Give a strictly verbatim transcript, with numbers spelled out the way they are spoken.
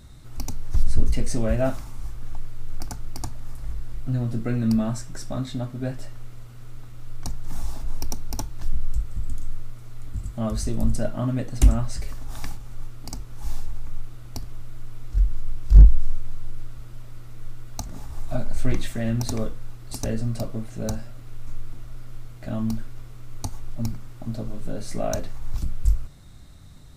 So it takes away that. And I want to bring the mask expansion up a bit. And obviously want to animate this mask. Uh, for each frame, so it stays on top of the gun, on, on top of the slide.